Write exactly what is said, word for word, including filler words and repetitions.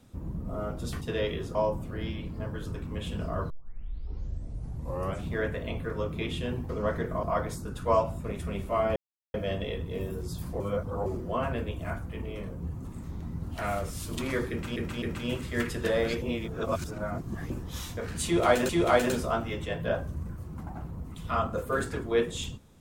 Uh, just today is all three members of the commission are uh, here at the Anchor location. For the record, August the twelfth, twenty twenty-five, and it is four oh one in the afternoon. Uh, so we are convened, convened here today. We have two items, two items on the agenda. Um, the first of which